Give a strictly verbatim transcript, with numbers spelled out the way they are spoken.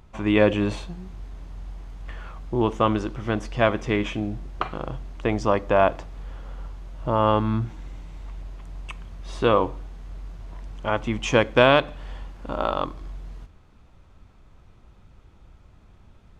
for the edges. Rule of thumb is it prevents cavitation, uh, things like that. Um, so after you've checked that, um,